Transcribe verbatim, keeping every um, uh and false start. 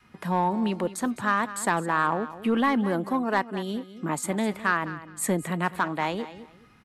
ท้องมีบทสัมภาษณ์สาวลาวอยู่หลายเมืองของรัฐนี้มาเสนอทานเชิญท่านรับฟังได้